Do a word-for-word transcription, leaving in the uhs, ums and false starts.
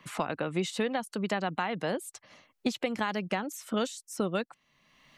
Folge. Wie schön, dass du wieder dabei bist. Ich bin gerade ganz frisch zurück